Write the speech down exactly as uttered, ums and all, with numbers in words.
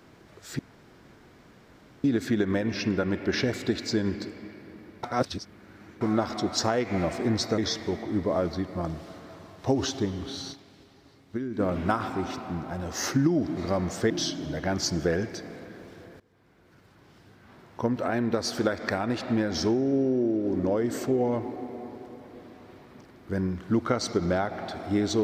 viele, viele Menschen damit beschäftigt sind, und Nacht zu zeigen auf Insta, Facebook, überall sieht man Postings, Bilder, Nachrichten, eine Flut in der ganzen Welt, kommt einem das vielleicht gar nicht mehr so neu vor, wenn Lukas bemerkt, Jesus